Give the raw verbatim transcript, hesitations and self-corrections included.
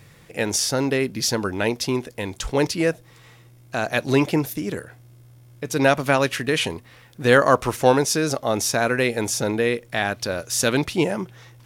and Sunday, December nineteenth and twentieth uh, at Lincoln Theater. It's a Napa Valley tradition. There are performances on Saturday and Sunday at uh, seven p.m.